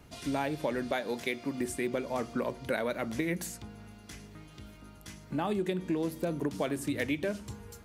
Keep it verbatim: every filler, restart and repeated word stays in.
apply followed by OK to disable or block driver updates. Now you can close the group policy editor.